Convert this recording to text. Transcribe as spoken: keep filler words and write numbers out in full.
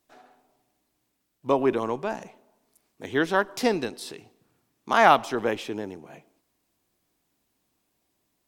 but we don't obey. Now here's our tendency, my observation anyway.